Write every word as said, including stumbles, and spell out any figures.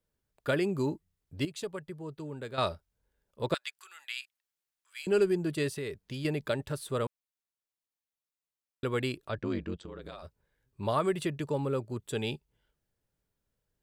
కళింగు దీక్షపట్టిపోతూ వుండగా ఒక దిక్కునుండి వీనుల విందు చేసే తీయని కంఠస్వరం నిలబడి అటూ ఇటూ చూడగా మామిడి చెట్టు కొమ్మలో కూర్చుని.